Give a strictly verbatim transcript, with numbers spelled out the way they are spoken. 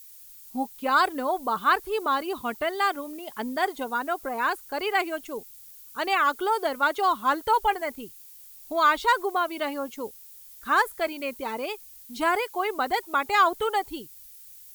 હું ક્યારનો બહારથી મારી હોટલના રૂમની અંદર જવાનો પ્રયાસ કરી રહ્યો છું, અને આગલો દરવાજો હાલતો પણ નથી. હું આશા ગુમાવી રહ્યો છું, ખાસ કરીને ત્યારે જ્યારે કોઈ મદદ માટે આવતું નથી.